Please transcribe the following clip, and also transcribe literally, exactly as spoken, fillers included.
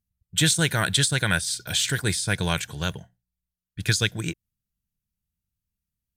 just like on, just like on a, a strictly psychological level. Because like we,